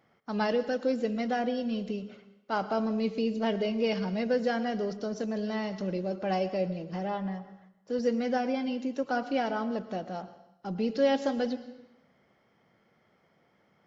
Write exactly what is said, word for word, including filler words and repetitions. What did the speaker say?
हमारे ऊपर कोई जिम्मेदारी ही नहीं थी। पापा मम्मी फीस भर देंगे, हमें बस जाना है, दोस्तों से मिलना है, थोड़ी बहुत पढ़ाई करनी है, घर आना है। तो जिम्मेदारियां नहीं थी तो काफी आराम लगता था। अभी तो यार समझ